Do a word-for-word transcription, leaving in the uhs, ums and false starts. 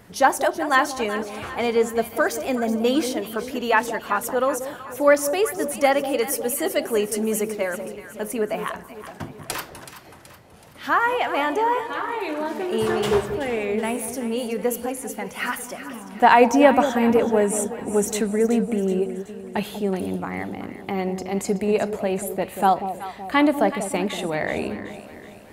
Just opened last June, and it is the first in the nation for pediatric hospitals for a space that's dedicated specifically to music therapy. Let's see what they have. Hi, Amanda. Hi, welcome Amy. To this place. Nice to meet you. This place is fantastic. The idea behind it was was to really be a healing environment and, and to be a place that felt kind of like a sanctuary.